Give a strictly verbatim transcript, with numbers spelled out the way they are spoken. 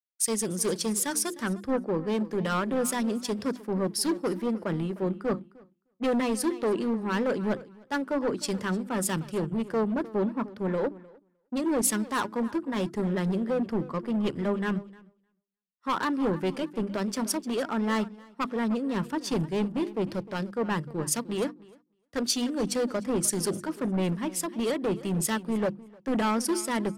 xây dựng dựa trên xác suất thắng thua của game, từ đó đưa ra những chiến thuật phù hợp giúp hội viên quản lý vốn cược. Điều này giúp tối ưu hóa lợi nhuận, tăng cơ hội chiến thắng và giảm thiểu nguy cơ mất vốn hoặc thua lỗ. Những người sáng tạo công thức này thường là những game thủ có kinh nghiệm lâu năm. Họ am hiểu về cách tính toán trong sóc đĩa online, hoặc là những nhà phát triển game biết về thuật toán cơ bản của sóc đĩa. Thậm chí người chơi có thể sử dụng các phần mềm hack sóc đĩa để tìm ra quy luật, từ đó rút ra được